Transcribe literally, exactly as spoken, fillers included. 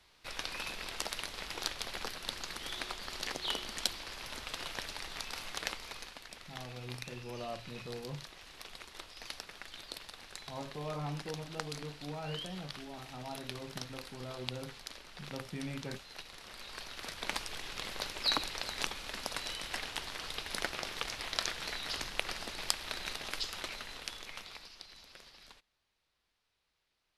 हाँ भाई सही बोला आपने। तो और तो और हमको मतलब जो कुआं रहता है ना, कुआं हमारे दोस्त मतलब पूरा उधर मतलब स्विमिंग कर